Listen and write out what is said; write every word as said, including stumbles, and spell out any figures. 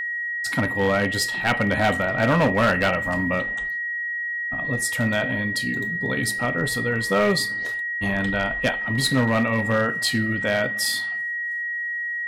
It's kind of cool. I just happen to have that. I don't know where I got it from, but uh, let's turn that into blaze powder. So there's those. And uh, yeah, I'm just going to run over to that